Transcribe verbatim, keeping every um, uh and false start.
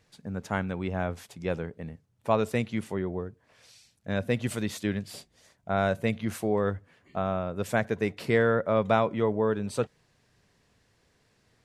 and the time that we have together in it. Father, thank you for your word. Uh, thank you for these students. Uh, thank you for uh, the fact that they care about your word in such